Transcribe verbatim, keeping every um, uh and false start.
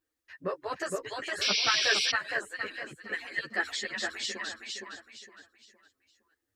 בוא תסביר לי איך הפאק הזה מתנהל כך שיש מישהו